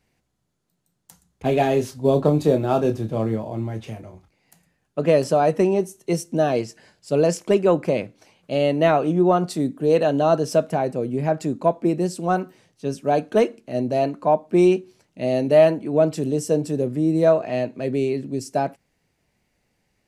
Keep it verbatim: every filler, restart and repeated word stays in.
Hi guys, welcome to another tutorial on my channel. Okay, so I think it's it's nice. So let's click OK. And now if you want to create another subtitle, you have to copy this one. Just right click and then copy. And then you want to listen to the video and maybe it will start.